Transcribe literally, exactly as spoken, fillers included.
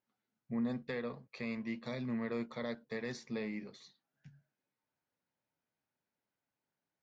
Un entero que indica el número de caracteres leídos.